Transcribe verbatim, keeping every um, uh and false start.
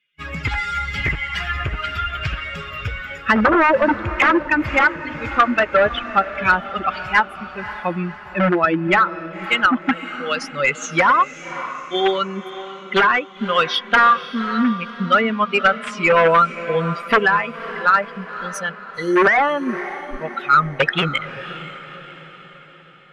Hallo und ganz, ganz herzlich willkommen bei Deutschen Podcast und auch herzlich willkommen im neuen Jahr. Genau, ein frohes neues Jahr und gleich neu starten mit neuer Motivation und vielleicht gleich mit unserem Lernprogramm beginnen.